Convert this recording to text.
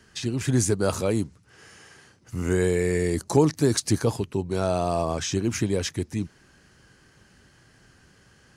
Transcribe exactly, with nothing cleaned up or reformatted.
שירים שלי זה מהחיים. וכל טקסט תיקח אותו מהשירים שלי השקטים.